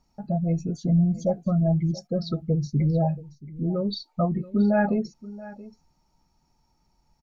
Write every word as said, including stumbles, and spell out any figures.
A veces se inicia con la lista superciliar, los auriculares,